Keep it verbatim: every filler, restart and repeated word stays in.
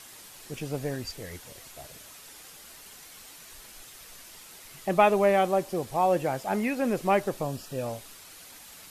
which is a very scary place, by the way. And by the way, I'd like to apologize. I'm using this microphone still,